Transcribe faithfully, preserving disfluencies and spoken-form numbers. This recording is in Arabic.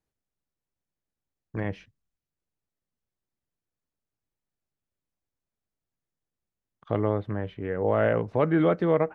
ماشي. خلاص ماشي، هو فاضي دلوقتي وراك